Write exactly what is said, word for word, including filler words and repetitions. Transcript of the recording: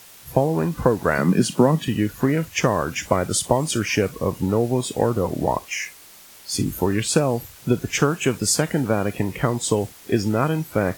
Following program is brought to you free of charge by the sponsorship of Novus Ordo Watch. See for yourself that the Church of the Second Vatican Council is not in fact